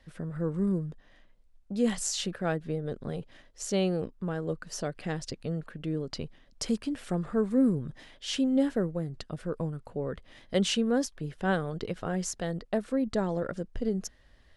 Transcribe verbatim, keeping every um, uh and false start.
from her room. "Yes," she cried vehemently, seeing my look of sarcastic incredulity. "Taken from her room. She never went of her own accord, and she must be found if I spend every dollar of the pittance